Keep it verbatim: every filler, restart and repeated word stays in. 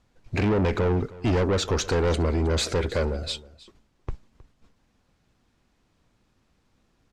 Río Mekong y aguas costeras marinas cercanas.